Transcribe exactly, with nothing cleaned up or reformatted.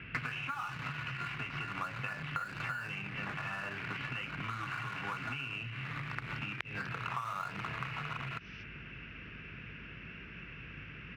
The shot, the snake didn't like that and started turning, and as the snake moved to avoid me, he entered the pond.